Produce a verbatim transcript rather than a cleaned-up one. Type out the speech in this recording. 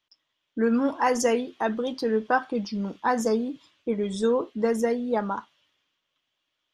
Le mont Asahi abrite le parc du mont Asahi et le zoo d'Asahiyama.